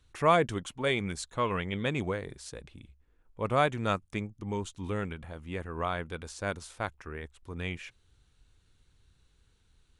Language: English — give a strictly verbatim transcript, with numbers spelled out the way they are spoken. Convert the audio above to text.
tried to explain this coloring in many ways," said he, "but I do not think the most learned have yet arrived at a satisfactory explanation."